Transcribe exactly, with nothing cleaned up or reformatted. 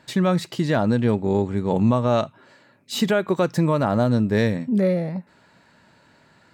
실망시키지 않으려고 그리고 엄마가 싫어할 것 같은 건 안 하는데 네.